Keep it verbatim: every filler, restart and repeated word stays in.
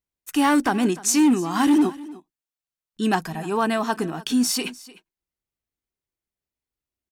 付き合うためにチームはあるの。今から弱音を吐くのは禁止。